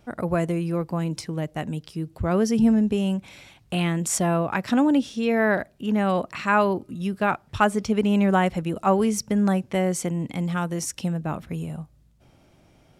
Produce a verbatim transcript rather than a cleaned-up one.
or whether you're going to let that make you grow as a human being. And so I kind of want to hear, you know, how you got positivity in your life. Have you always been like this, and, and how this came about for you?